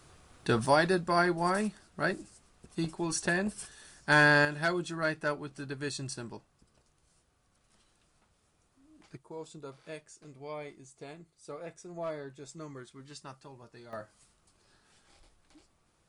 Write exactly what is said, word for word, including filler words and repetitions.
divided by y, right, equals ten. And how would you write that with the division symbol? The quotient of x and y is ten. So x and y are just numbers. We're just not told what they are.